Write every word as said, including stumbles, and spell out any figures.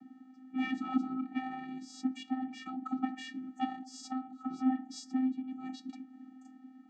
There's also a substantial collection at San Jose State University.